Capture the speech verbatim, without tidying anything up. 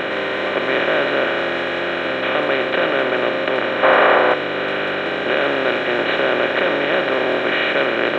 وبهذا حميتنا من الضر، لأن الإنسان كم يدعو بالشر